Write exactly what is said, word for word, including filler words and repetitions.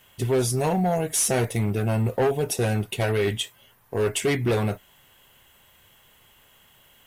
It was no more exciting than an overturned carriage or a tree blown up.